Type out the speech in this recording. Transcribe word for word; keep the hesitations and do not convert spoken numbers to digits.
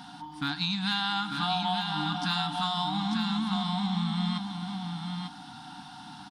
فإذا فرغت فانصب